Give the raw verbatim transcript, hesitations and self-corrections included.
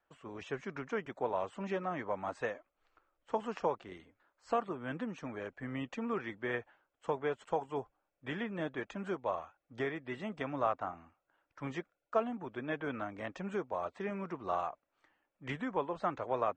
수 십주 줍저기 꼴라 송제낭 유바마세 속수 초기 서도 원듬 중에 비미 팀로 릭베 속배 속수 딜리네드 팀즈바 게리 대진 게물라당 중직 깔림부도 내도난 게 팀즈바 트링우르블라 리드 볼롭산 타발라